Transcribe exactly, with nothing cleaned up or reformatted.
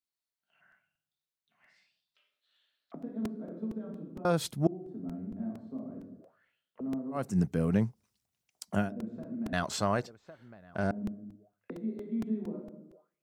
I think it was, it was all down to the first water main outside. When I arrived in the building, uh, there were seven men outside. There were seven men outside. Um, if, you, if you do work